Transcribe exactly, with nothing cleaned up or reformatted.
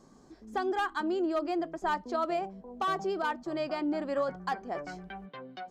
संग्रह अमीन योगेंद्र प्रसाद चौबे पांचवी बार चुने गए निर्विरोध अध्यक्ष।